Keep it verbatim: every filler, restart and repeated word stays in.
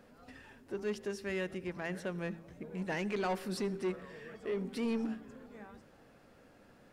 Dadurch, dass wir ja die gemeinsame hineingelaufen sind, die im Team,